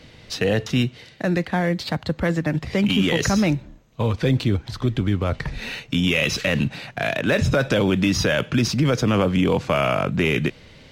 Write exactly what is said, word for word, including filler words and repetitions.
thirty. And the Courage Chapter President. Thank you yes. for coming. Oh, thank you. It's good to be back. Yes, and uh, let's start uh, with this. Uh, please give us an overview of uh, the... the